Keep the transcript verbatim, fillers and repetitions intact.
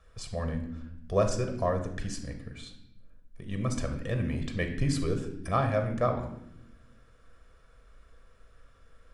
This morning, blessed are the peacemakers. But you must have an enemy to make peace with, and I haven't got one.